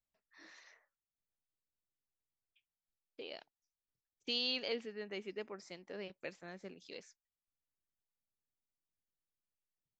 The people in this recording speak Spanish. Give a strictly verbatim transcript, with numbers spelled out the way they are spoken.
Sí, sí, el setenta y siete por ciento de personas eligió eso.